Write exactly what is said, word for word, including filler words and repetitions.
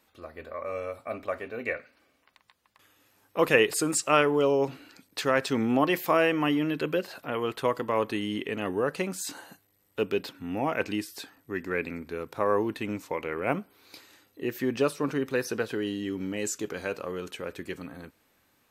plug it, uh, unplug it again. Okay, since I will try to modify my unit a bit, I will talk about the inner workings a bit more, at least regarding the power routing for the RAM. If you just want to replace the battery, you may skip ahead. I will try to give an